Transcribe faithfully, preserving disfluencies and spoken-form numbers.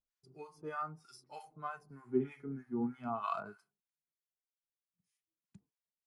des Ozeans ist oftmals nur wenige Millionen Jahre alt.